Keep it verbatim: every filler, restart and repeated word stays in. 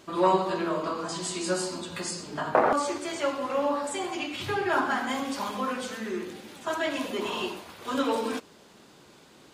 노하우들을 얻어가실 수 있었으면 좋겠습니다. 실제적으로 학생들이 필요로 하는 정보를 줄 선배님들이 오늘 오후